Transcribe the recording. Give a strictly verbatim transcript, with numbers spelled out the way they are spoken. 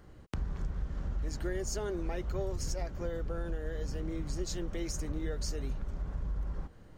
His grandson, Michael Sackler Berner, is a musician based in New York City.